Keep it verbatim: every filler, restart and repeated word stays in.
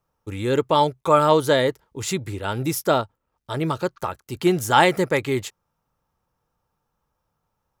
Courier पावंक कळाव जायत अशी भिरांत दिसता आनी म्हाका ताकतिकेन जाय तें पॅकेज.